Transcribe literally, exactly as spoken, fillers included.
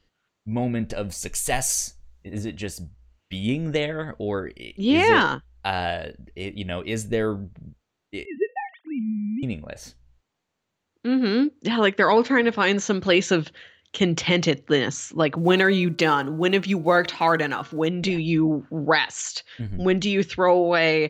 moment of success? Is it just being there, or yeah, is it, uh, it, you know, is there is it actually meaningless? Mm-hmm. Yeah, like they're all trying to find some place of contentedness. Like, when are you done? When have you worked hard enough? When do you rest? Mm-hmm. When do you throw away